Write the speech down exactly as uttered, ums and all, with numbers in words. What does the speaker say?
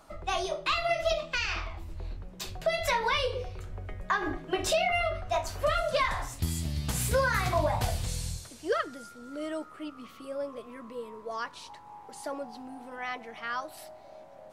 that you ever can have. Puts away um, material that's from ghosts. Slime away. If you have this little creepy feeling that you're being watched or someone's moving around your house,